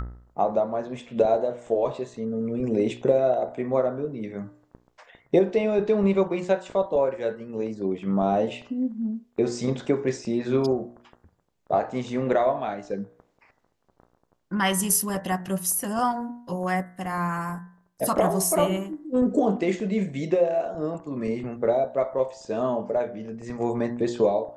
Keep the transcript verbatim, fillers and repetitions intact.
a dar mais uma estudada forte assim no, no inglês para aprimorar meu nível. Eu tenho, eu tenho um nível bem satisfatório já de inglês hoje, mas Uhum. eu sinto que eu preciso atingir um grau a mais, sabe? Mas isso é para profissão ou é para É só para para você? um contexto de vida amplo mesmo, para para profissão, para vida, desenvolvimento pessoal.